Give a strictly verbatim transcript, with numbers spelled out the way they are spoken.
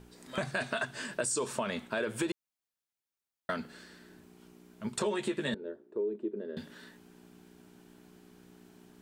That's so funny. I had a video. I'm totally keeping it in there. Totally keeping it in.